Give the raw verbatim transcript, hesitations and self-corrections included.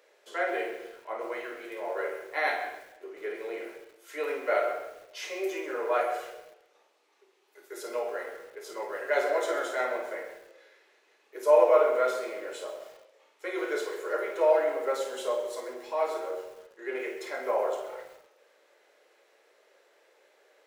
spending on the way you're eating already, and you'll be getting leaner, feeling better, changing your life. It's a no-brainer. It's a no-brainer. Guys, I want you to understand one thing. It's all about investing in yourself. Think of it this way. For every dollar you invest in yourself with something positive, you're going to get ten dollars back.